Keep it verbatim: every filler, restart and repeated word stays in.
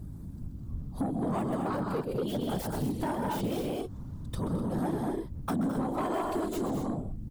હું વનમાં કેટલી અસ્થિરતા હશે થોડું અનુભવવા લાગ્યો છું.